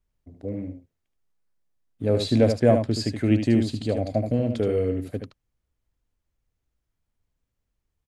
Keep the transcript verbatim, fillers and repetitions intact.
Bon, il y a aussi l'aspect un peu sécurité aussi qui rentre en compte, euh, le fait.